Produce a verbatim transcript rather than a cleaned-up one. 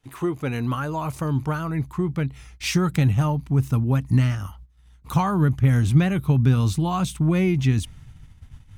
Crouppen and my law firm, Brown and Crouppen, sure can help with the what now. Car repairs, medical bills, lost wages,